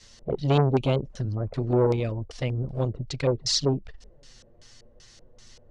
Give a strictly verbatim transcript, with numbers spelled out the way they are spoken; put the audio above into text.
It leaned against them like a weary old thing that wanted to go to sleep.